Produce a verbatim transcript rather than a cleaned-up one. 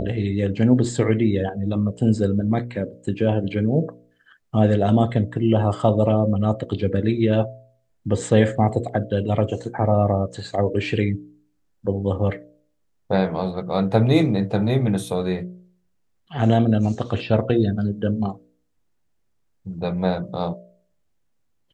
اللي هي جنوب السعودية، يعني لما تنزل من مكة باتجاه الجنوب، هذه الأماكن كلها خضراء، مناطق جبلية. بالصيف ما تتعدى درجة الحرارة تسعة وعشرين بالظهر. فاهم قصدك. آه، انت منين انت منين من السعودية؟ أنا من المنطقة الشرقية، من الدمام. تمام اه.